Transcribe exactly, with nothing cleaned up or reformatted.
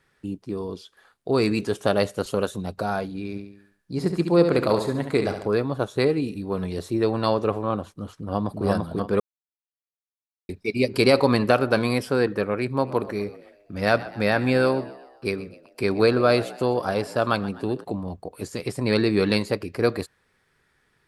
sitios o evito estar a estas horas en la calle. Y ese tipo de precauciones que las podemos hacer y, y bueno, y así de una u otra forma nos, nos, nos vamos cuidando, ¿no? Pero quería, quería comentarte también eso del terrorismo porque me da, me da miedo que, que vuelva esto a esa magnitud, como co- ese, ese nivel de violencia que creo que